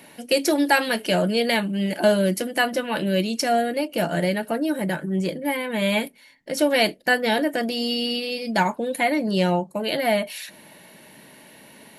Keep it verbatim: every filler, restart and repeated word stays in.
Cái trung tâm mà kiểu như là ở trung tâm cho mọi người đi chơi luôn ấy, kiểu ở đấy nó có nhiều hoạt động diễn ra mà. Nói chung là tao nhớ là tao đi đó cũng khá là nhiều, có nghĩa là